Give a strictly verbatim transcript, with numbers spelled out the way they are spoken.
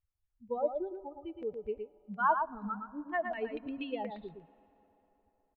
গর্জন করতে করতে বাঘ মামা গুহার বাইরে বেরিয়ে আসে।